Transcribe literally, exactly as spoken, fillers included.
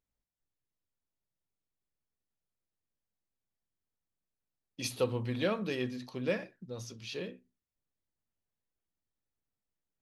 İstop'u biliyorum da Yedi Kule nasıl bir şey?